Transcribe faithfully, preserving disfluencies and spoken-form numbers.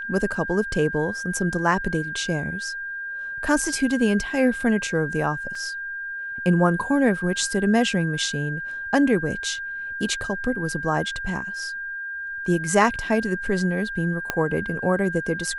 with a couple of tables and some dilapidated chairs, constituted the entire furniture of the office, in one corner of which stood a measuring machine, under which each culprit was obliged to pass, the exact height of the prisoners being recorded in order that their description